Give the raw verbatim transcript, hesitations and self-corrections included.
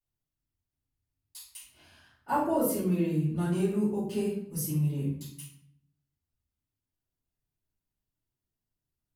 Akwa osimiri nọ n'elu oke osimiri.